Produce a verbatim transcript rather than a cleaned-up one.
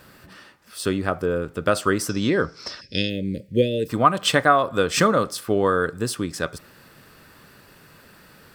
So you have the, the best race of the year. Um, well, if you want to check out the show notes for this week's episode,